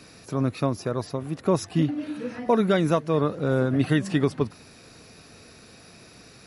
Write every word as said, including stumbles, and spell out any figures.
Strony ksiądz Jarosław Witkowski, organizator Michalickiego spotkania.